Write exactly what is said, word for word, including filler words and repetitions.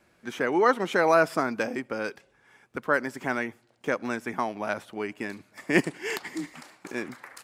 to share. We were going to share last Sunday, but the pregnancy kind of kept Lindsay home last week, and, and